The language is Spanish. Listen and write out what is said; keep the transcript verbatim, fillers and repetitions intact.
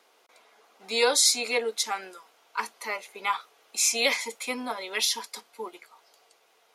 Dios sigue luchando hasta el final y sigue asistiendo a diversos actos públicos.